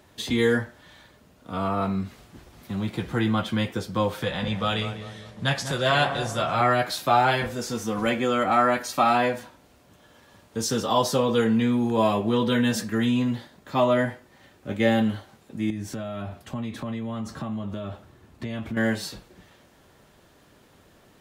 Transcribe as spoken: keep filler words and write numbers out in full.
Here, um, and we could pretty much make this bow fit anybody. Next to that is the R X five. This is the regular R X five. This is also their new uh, Wilderness Green color. Again, these uh, twenty twenty-ones come with the dampeners.